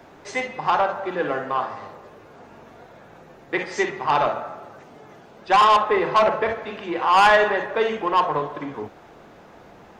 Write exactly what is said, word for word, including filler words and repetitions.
विकसित भारत के लिए लड़ना है। विकसित भारत जहां पे हर व्यक्ति की आय में कई गुना बढ़ोतरी हो,